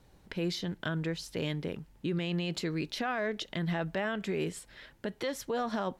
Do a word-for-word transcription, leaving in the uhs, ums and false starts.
patient understanding. You may need to recharge and have boundaries, but this will help